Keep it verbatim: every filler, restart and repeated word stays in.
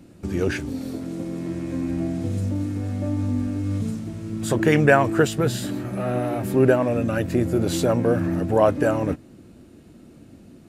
The ocean. So came down Christmas, uh, flew down on the nineteenth of December. I brought down a